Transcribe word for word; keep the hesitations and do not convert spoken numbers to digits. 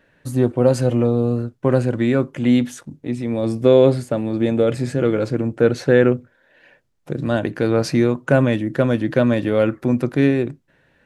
Nos dio por hacerlo, por hacer videoclips, hicimos dos, estamos viendo a ver si se logra hacer un tercero. Pues marica, eso ha sido camello y camello y camello al punto que